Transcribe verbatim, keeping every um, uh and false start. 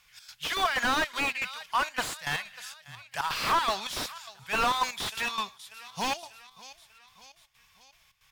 You and I, we need to understand the house belongs to who?